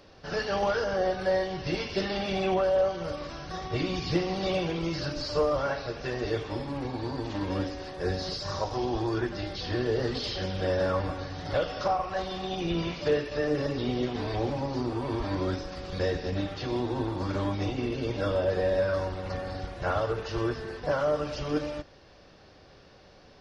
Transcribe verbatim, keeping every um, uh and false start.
وانا نديت لي يجني ميزة صاحتي فوت الصخور تتجشم قرني فتاني يموت مدن الجور من غرام أرجوت أرجوت